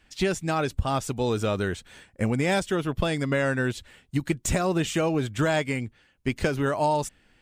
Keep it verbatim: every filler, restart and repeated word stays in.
It's just not as possible as others. And when the Astros were playing the Mariners, you could tell the show was dragging because we were all